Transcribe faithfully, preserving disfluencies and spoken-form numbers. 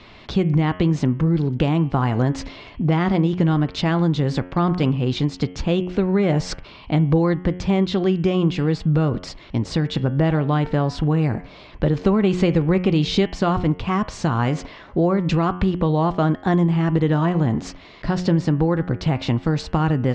Kidnappings and brutal gang violence, that and economic challenges are prompting Haitians to take the risk and board potentially dangerous boats in search of a better life elsewhere. But authorities say the rickety ships often capsize or drop people off on uninhabited islands. Customs and Border Protection first spotted this